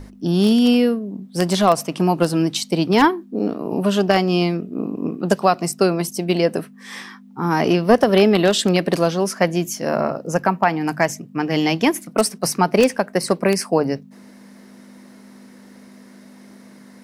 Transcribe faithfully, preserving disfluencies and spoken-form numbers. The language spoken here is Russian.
И задержалась таким образом на четыре дня в ожидании адекватной стоимости билетов. И в это время Леша мне предложил сходить за компанию на кастинг в модельное агентство, просто посмотреть, как это все происходит.